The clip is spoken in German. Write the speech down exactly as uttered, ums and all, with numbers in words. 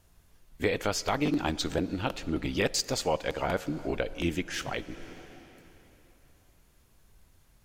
Wer etwas dagegen einzuwenden hat, möge jetzt das Wort ergreifen oder ewig schweigen.